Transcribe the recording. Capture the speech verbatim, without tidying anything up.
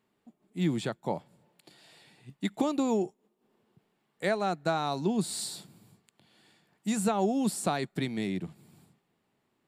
e o Jacó. E quando ela dá à luz, Esaú sai primeiro.